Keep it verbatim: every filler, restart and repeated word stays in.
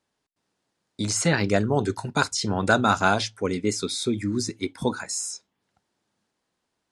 Il sert également de compartiment d'amarrage pour les vaisseaux Soyouz et Progress.